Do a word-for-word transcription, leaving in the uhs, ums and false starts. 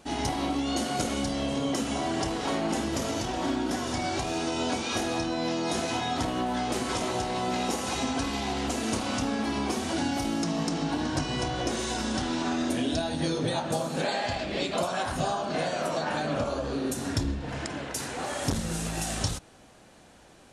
En la lluvia pondré mi corazón de rock and roll.